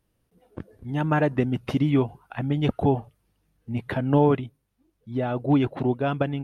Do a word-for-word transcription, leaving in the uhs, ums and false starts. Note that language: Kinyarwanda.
nyamara demetiriyo amenye ko nikanori yaguye ku rugamba n'ingabo